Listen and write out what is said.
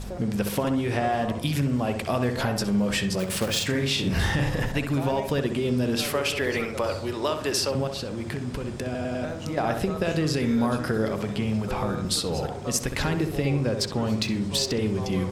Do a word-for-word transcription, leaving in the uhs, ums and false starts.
maybe the fun you had, even like other kinds of emotions like frustration. I think we've all played a game that is frustrating, but we loved it so much that we couldn't put it down. Yeah, I think that is a marker of a game with heart and soul. It's the kind of thing that's going to stay with you.